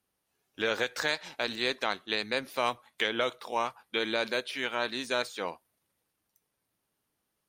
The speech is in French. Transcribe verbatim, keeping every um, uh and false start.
Le retrait a lieu dans les mêmes formes que l'octroi de la naturalisation.